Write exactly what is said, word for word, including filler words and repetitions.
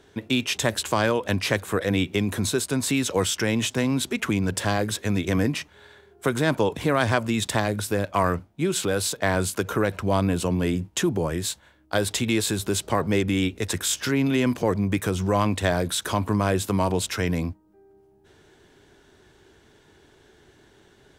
each text file and check for any inconsistencies or strange things between the tags in the image. For example, here I have these tags that are useless as the correct one is only two boys. As tedious as this part may be, it's extremely important because wrong tags compromise the model's training.